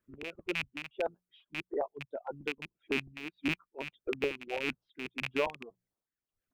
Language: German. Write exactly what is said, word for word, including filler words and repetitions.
In mehreren Büchern schrieb er unter anderem für Newsweek und The Wall Street Journal.